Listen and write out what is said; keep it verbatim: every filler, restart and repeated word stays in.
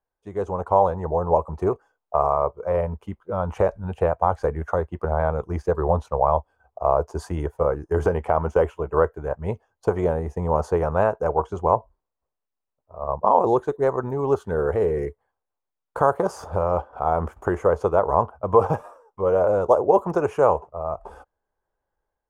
If you guys want to call in, you're more than welcome to. Uh, and keep on chatting in the chat box. I do try to keep an eye on it at least every once in a while uh, to see if uh, there's any comments actually directed at me. So if you got anything you want to say on that, that works as well. Um, oh, it looks like we have a new listener. Hey, Carcass. Uh, I'm pretty sure I said that wrong, but but uh, welcome to the show. Uh,